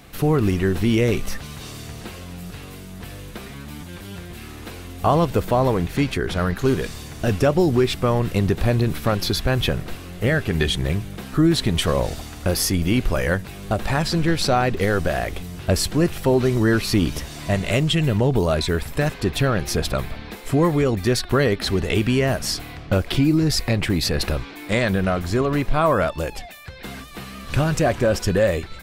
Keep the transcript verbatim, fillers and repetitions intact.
four liter V eight. All of the following features are included: a double wishbone independent front suspension, air conditioning, cruise control, a C D player, a passenger side airbag, a split folding rear seat, an engine immobilizer theft deterrent system, four-wheel disc brakes with A B S, a keyless entry system, and an auxiliary power outlet. Contact us today